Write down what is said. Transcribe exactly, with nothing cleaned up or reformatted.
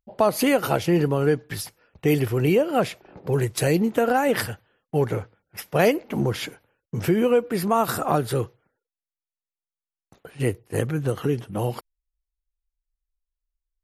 passieren, kannst nicht einmal etwas telefonieren, kannst die Polizei nicht erreichen. Oder es brennt, du musst im Feuer etwas machen. Also, jetzt eben ein bisschen nach.